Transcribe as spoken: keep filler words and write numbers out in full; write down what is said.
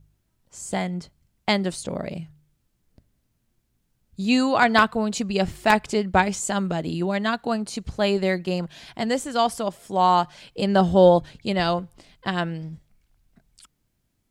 Send. End of story. You are not going to be affected by somebody. You are not going to play their game. And this is also a flaw in the whole, you know, um,